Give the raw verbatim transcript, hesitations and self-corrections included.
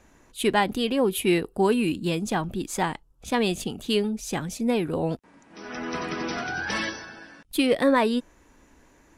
举办第六区国语演讲比赛。下面请听详细内容。据 N Y 一